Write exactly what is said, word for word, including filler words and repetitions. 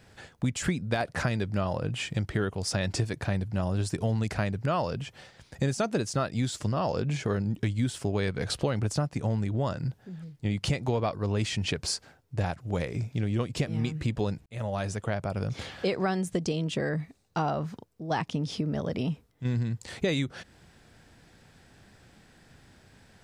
We treat that kind of knowledge, empirical, scientific kind of knowledge, as the only kind of knowledge. And it's not that it's not useful knowledge or a useful way of exploring, but it's not the only one. Mm-hmm. You know, you can't go about relationships that way. You know, you don't, you can't yeah. meet people and analyze the crap out of them. It runs the danger of lacking humility. Mm-hmm. Yeah, you...